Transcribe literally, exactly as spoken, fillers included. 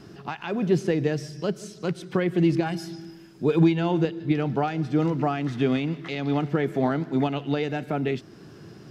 I, I would just say this. Let's, let's pray for these guys. We, we know that, you know, Brian's doing what Brian's doing, and we want to pray for him. We want to lay that foundation.